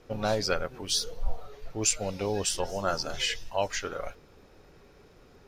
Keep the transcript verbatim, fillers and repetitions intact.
اون نگذره، پوست پوست مونده و استخون ازش آب شده.